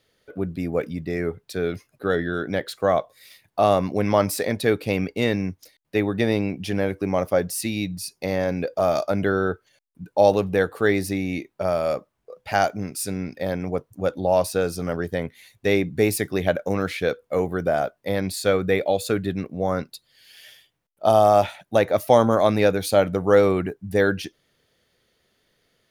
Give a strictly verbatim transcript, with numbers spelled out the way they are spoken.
would be what you do to grow your next crop. Um, when Monsanto came in, they were giving genetically modified seeds, and uh, under all of their crazy uh, patents and and what what law says and everything, they basically had ownership over that, and so they also didn't want uh, like a farmer on the other side of the road, their